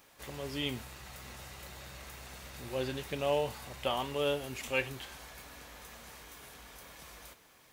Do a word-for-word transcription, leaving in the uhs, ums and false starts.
Komma sieben. Ich weiß ja nicht genau, ob der andere entsprechend